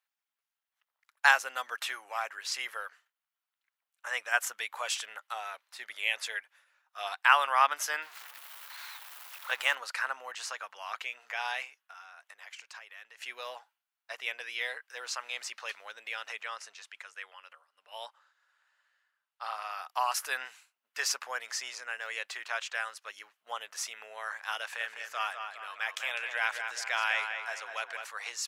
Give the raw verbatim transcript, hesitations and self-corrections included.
as a number two wide receiver? I think that's the big question uh, to be answered. Uh, Allen Robinson, again, was kind of more just like a blocking guy, uh, an extra tight end, if you will, at the end of the year. There were some games he played more than Deontay Johnson just because they wanted to run the ball. Uh, Austin, disappointing season. I know he had two touchdowns, but you wanted to see more out of him. You thought, you know, Matt Canada drafted this guy as a weapon for his